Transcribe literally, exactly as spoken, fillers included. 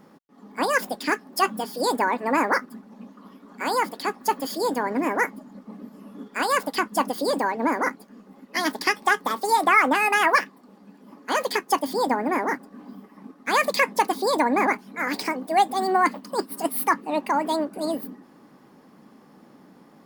I have to catch up to Theodore no matter what. I have to catch up to Theodore no matter what. I have to catch up to Theodore no matter what. I have to catch up to Theodore no matter what. I have to catch up to Theodore no matter what. I have to catch up to Theodore no matter what. Oh, I can't do it anymore. Please just stop the recording, please.